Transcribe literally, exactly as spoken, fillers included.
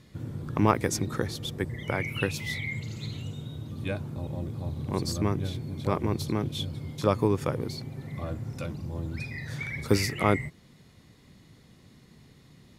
I might get some crisps, big bag of crisps. Yeah, I'll, I'll, I'll Monster Munch. Yeah, do you like Monster Munch? Yes. Do you like all the flavours? I don't mind. Because I